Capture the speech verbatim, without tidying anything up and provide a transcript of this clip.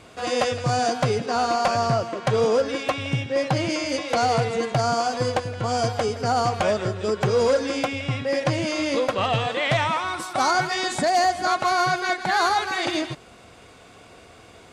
Medina झोली में ताजदार Medina मर्द झोली में तुम्हारे आस्थान से ज़माना क्या नहीं।